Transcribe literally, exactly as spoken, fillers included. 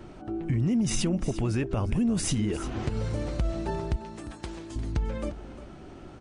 Une émission proposée par Bruno Cyr.